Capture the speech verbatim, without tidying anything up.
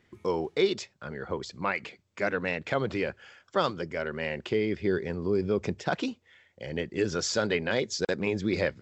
oh eight. I'm your host, Mike Gutterman, coming to you from the Gutterman Cave here in Louisville, Kentucky. And it is a Sunday night, so that means we have